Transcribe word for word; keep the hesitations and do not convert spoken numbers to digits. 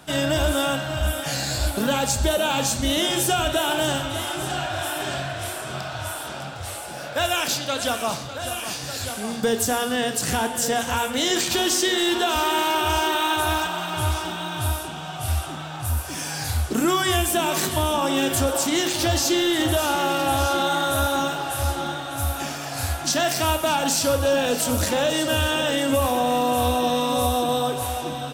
Raj beraj mi zadane ببخشید آج آقا به تنت خط عمیق کشیدن روی زخمای تو تیغ کشیدن چه خبر شده تو خیمه ای وای